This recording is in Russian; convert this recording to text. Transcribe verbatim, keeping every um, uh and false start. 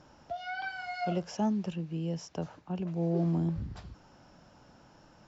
александр вестов альбомы